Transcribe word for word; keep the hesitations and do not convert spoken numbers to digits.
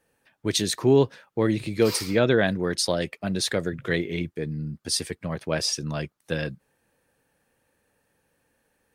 which is cool. Or you could go to the other end where it's like undiscovered gray ape in Pacific Northwest and like the